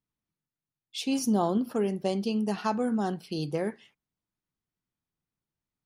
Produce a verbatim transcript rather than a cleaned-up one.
She is known for inventing the Haberman feeder